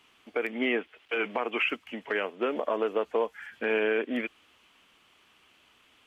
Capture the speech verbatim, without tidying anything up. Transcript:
Camper nie jest bardzo szybkim pojazdem, ale za to i